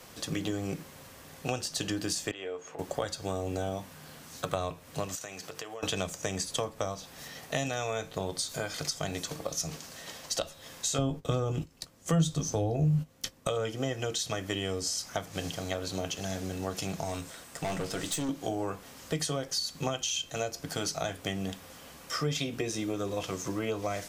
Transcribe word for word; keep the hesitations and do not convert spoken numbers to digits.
to be doing wanted to do this video for quite a while now about a lot of things, but there weren't enough things to talk about, and now I thought uh, let's finally talk about some stuff. So um, first of all, uh, you may have noticed my videos haven't been coming out as much, and I haven't been working on Commodore thirty-two or PixelX much, and that's because I've been pretty busy with a lot of real life